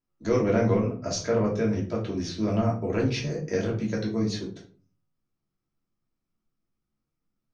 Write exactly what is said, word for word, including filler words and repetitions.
Gaur Berangon azkar batean aipatu dizudana oraintxe errepikatuko dizut.